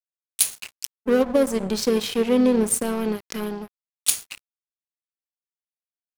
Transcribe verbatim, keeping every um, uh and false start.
Robo zidisha ishirini ni sawa na tano.